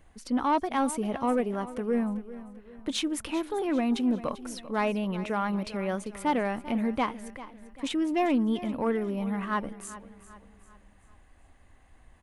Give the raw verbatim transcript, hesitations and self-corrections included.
and all but Elsie had already left the room, but she was carefully arranging the books, writing and drawing materials, et cetera in her desk, for she was very neat and orderly in her habits.